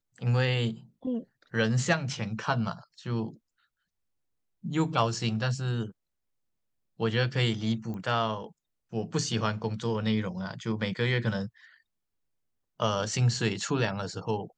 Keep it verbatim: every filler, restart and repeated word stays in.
因为嗯人向前看嘛，就又高兴，但是我觉得可以弥补到我不喜欢工作的内容啊，就每个月可能呃薪水出粮的时候。